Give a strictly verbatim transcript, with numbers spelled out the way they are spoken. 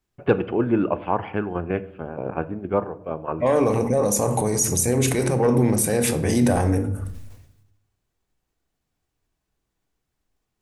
انت بتقول لي الاسعار حلوه هناك، فعايزين نجرب بقى يا معلم. اه، لا لا، الاسعار كويسه، بس هي مشكلتها برضو المسافه بعيده عننا.